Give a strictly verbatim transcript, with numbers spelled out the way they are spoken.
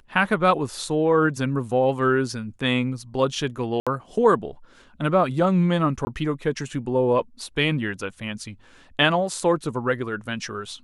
hack about with swords and revolvers and things, bloodshed galore, horrible. And about young men on torpedo catchers who blow up, Spaniards I fancy, and all sorts of irregular adventurers.